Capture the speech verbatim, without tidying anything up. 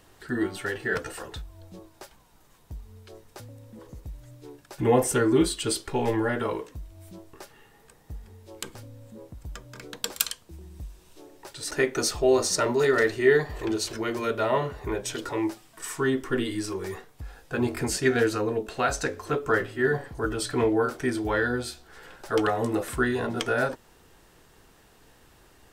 grooves right here at the front. And once they're loose, just pull them right out. Just take this whole assembly right here and just wiggle it down, and it should come free pretty easily. Then you can see there's a little plastic clip right here. We're just going to work these wires around the free end of that.